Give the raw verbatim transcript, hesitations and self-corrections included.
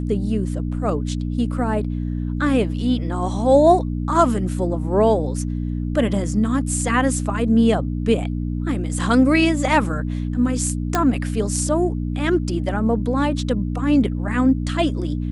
the youth approached, he cried, "I have eaten a whole oven full of rolls, but it has not satisfied me a bit. I'm as hungry as ever, and my stomach feels so empty that I'm obliged to bind it round tightly